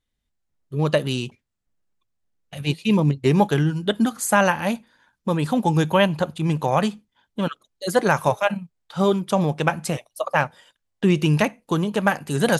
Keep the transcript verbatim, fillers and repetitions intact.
Đúng rồi, tại vì tại vì khi mà mình đến một cái đất nước xa lạ ấy, mà mình không có người quen, thậm chí mình có đi, nhưng mà nó cũng sẽ rất là khó khăn hơn cho một cái bạn trẻ. Rõ ràng tùy tính cách của những cái bạn thì rất là